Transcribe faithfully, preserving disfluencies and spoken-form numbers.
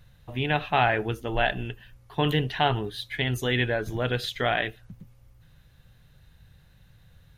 Vena Hae was the Latin "Condentamus", translated as "Let us strive".